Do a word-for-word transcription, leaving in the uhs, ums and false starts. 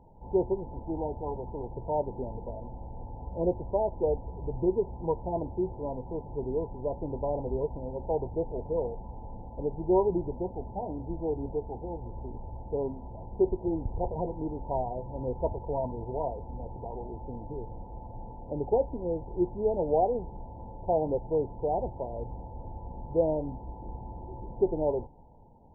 Yeah, so this is G L E D total sort of topography on the bottom. And it's a fact that the biggest, most common feature on the surface of the earth is up in the bottom of the ocean, and they're called abyssal hills. And if you go over these abyssal plains, these are the abyssal hills you see. They're typically a couple hundred meters high, and they're a couple kilometers wide, and that's about what we're seeing here. And the question is, if you're in a water column that's very stratified, then skipping out of